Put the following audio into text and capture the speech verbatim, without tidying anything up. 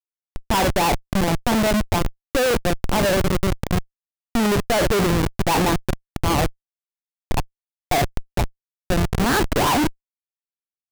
part of that, you know, funding from schools and other organizations to start giving that national knowledge. And not right.